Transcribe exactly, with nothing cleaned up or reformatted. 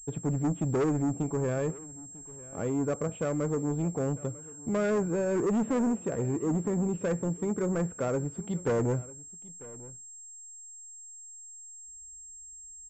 é tipo de vinte e dois, vinte e cinco reais. Aí dá pra achar mais alguns em conta. Mas é, edições iniciais. Edições iniciais são sempre as mais caras, isso que pega.